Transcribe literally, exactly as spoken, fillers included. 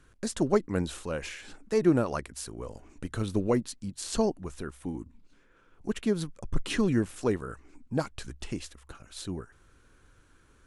As to white men's flesh, they do not like it so well, because the whites eat salt with their food, which gives a peculiar flavor, not to the taste of connoisseur.